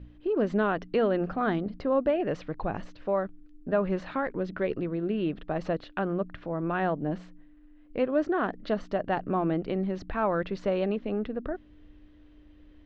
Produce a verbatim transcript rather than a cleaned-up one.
He was not ill-inclined to obey this request, for, though his heart was greatly relieved by such unlooked-for mildness, it was not just at that moment in his power to say anything to the purpose.